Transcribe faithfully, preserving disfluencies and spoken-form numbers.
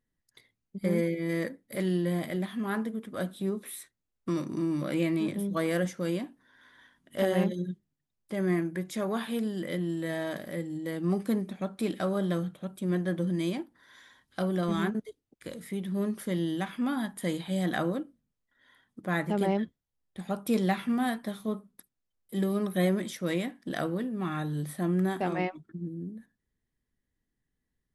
مهم. آه، ال- اللحمة عندك بتبقى كيوبس، م- م- يعني مهم. صغيرة شوية. آه، تمام. تمام. بتشوحي ال ال ال ممكن تحطي الأول لو هتحطي مادة دهنية، أو لو مهم. عندك في دهون في اللحمة هتسيحيها الأول. بعد كده تمام. تحطي اللحمة تاخد لون غامق شوية الأول مع السمنة أو تمام.